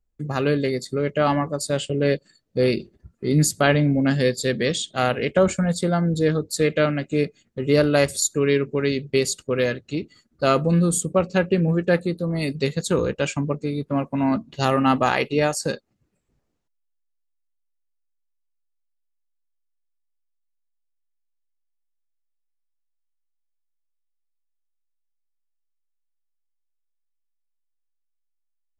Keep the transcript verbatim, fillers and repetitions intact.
ভালোই লেগেছিল। এটা আমার কাছে আসলে এই ইন্সপায়ারিং মনে হয়েছে বেশ। আর এটাও শুনেছিলাম যে হচ্ছে এটাও নাকি রিয়েল লাইফ স্টোরির উপরেই বেস্ড করে আর কি। তা বন্ধু, সুপার থার্টি মুভিটা কি তুমি দেখেছো? এটা সম্পর্কে কি তোমার কোনো ধারণা বা আইডিয়া আছে?